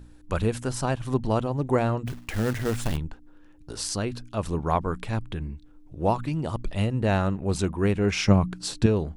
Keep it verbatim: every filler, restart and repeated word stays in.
But if the sight of the blood on the ground turned her faint, the sight of the robber captain walking up and down was a greater shock still.